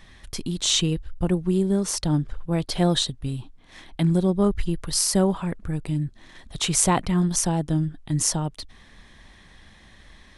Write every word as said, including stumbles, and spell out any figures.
to each sheep but a wee little stump where a tail should be, and Little Bo Peep was so heartbroken that she sat down beside them and sobbed.